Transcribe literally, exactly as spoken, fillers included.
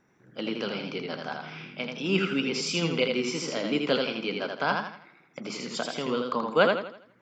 a little endian data. And if we assume that this is a little endian data, this instruction will convert